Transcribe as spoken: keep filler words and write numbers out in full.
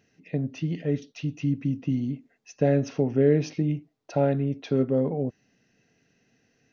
and T H T T P D stands for variously tiny turbo auto.